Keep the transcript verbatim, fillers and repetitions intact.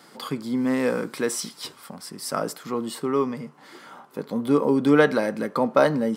entre guillemets euh, classique. Enfin, c'est, ça reste toujours du solo, mais en fait, on de, au-delà de la, de la campagne, là,